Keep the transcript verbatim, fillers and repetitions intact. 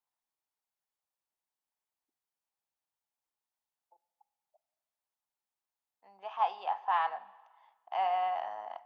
دي حقيقة فعلا. آه